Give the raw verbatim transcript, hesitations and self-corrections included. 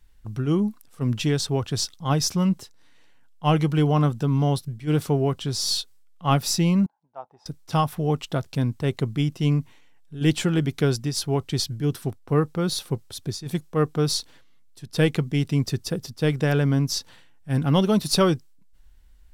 Blue from G S Watches Iceland. Arguably one of the most beautiful watches I've seen. That is a tough watch that can take a beating, literally, because this watch is built for purpose, for specific purpose, to take a beating, to, t- to take the elements. And I'm not going to tell you